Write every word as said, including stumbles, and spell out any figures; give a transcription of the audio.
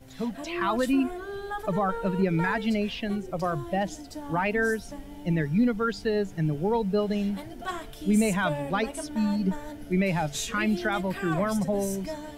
totality of our of the imaginations of our best writers and their universes and the world building. We may have light speed, we may have time travel through wormholes,